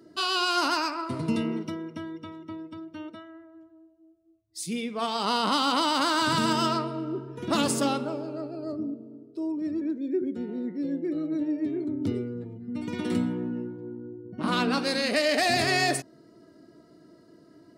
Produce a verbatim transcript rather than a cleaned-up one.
Si va sanando a la derecha